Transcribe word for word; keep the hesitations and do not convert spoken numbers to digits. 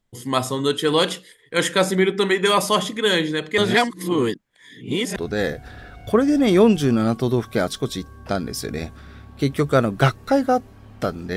formação do Ancelotti, eu acho que o Casemiro também deu a sorte grande, né? Porque ele já foi. Isso. で、これでね、よんじゅうなな都道府県あちこち行ったんですよね。結局あの学会があったんで。